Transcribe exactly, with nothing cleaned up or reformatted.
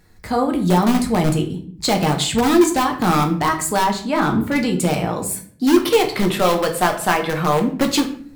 Code yum twenty. Check out schwans.com backslash yum for details. You can't control what's outside your home, but you